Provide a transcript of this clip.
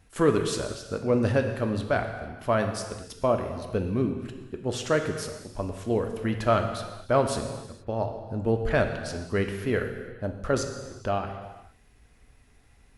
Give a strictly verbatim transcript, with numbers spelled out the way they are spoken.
further says that when the head comes back and finds that its body has been moved, it will strike itself upon the floor three times, bouncing like a ball, and will pant as in great fear, and presently die.